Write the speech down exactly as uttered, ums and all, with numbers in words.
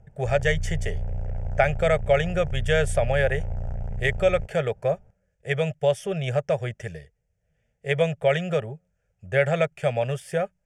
କୁହାଯାଇଛି ଯେ ତାଙ୍କର କଳିଙ୍ଗ ବିଜୟ ସମୟରେ ଏକ ଲକ୍ଷ ଲୋକ ଏବଂ ପଶୁ ନିହତ ହୋଇଥିଲେ ଏବଂ କଳିଙ୍ଗରୁ ଦେଢ଼ ଲକ୍ଷ ମନୁଷ୍ୟ